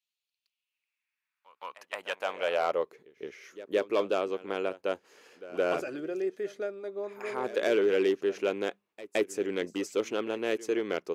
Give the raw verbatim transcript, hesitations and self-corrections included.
ott egyetemre járok, és gyeplabdázok mellette, de... Az előrelépés lenne, gondolom? Hát előrelépés lenne, egyszerűnek biztos nem lenne egyszerű, mert